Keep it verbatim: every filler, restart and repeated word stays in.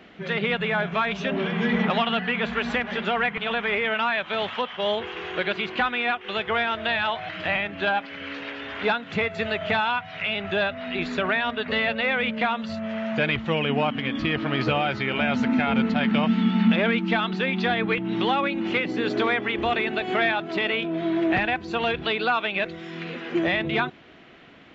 To hear the ovation, and one of the biggest receptions I reckon you'll ever hear in A F L football, because he's coming out to the ground now, and uh, young Ted's in the car, and uh, he's surrounded there, and there he comes. Danny Frawley wiping a tear from his eye as he allows the car to take off. There he comes, E J Whitten, blowing kisses to everybody in the crowd, Teddy, and absolutely loving it. And young